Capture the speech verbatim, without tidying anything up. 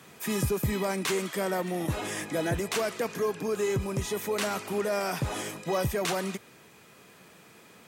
Filosofi wange nkalamu nga nalikwata problem nishefona kula bwafya wandi